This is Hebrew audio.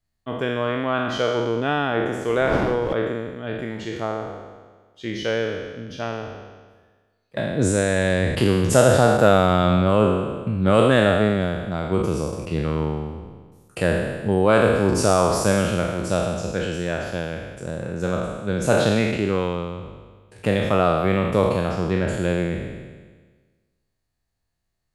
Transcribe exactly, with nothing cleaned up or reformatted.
נותן לו, אם הוא היה נשאר עוד עונה, הייתי סולח לו, הייתי ממשיכה שישאר, נשאר. כן, זה כאילו מצד אחד אתה מאוד, מאוד נעלבים מההתנהגות הזאת, כאילו, כן, הוא רואה את הקבוצה, הוא סמל של הקבוצה, אתה מצפה שזה יהיה אחרת. זה מצד שני, כאילו, אתה כן יכול להבין אותו, כי אנחנו יודעים איך לוי.